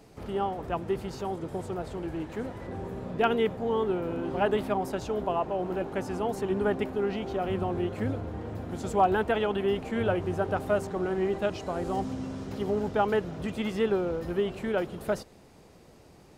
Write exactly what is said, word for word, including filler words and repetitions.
Client en termes d'efficience de consommation du véhicule. Dernier point de vraie différenciation par rapport au modèle précédent, c'est les nouvelles technologies qui arrivent dans le véhicule, que ce soit à l'intérieur du véhicule avec des interfaces comme le M V Touch par exemple, qui vont vous permettre d'utiliser le, le véhicule avec une facilité.